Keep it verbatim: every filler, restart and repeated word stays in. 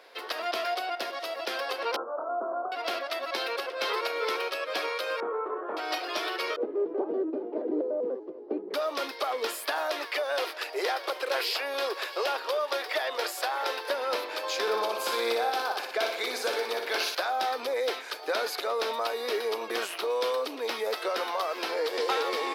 Гомон полустанков, я потрошил лоховых коммерсантов. Чермонцы я, как из огня каштаны, таскал в мои бездонные карманы.